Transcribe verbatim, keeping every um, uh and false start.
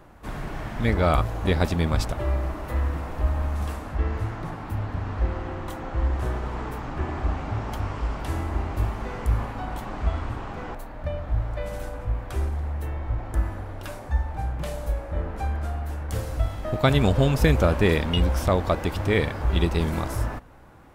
芽が出始めました。他にもホームセンターで水草を買ってきて入れてみます。